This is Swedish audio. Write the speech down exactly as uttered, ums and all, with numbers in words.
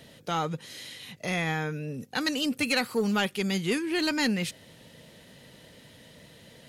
av eh, ja, men integration varken med djur eller människor.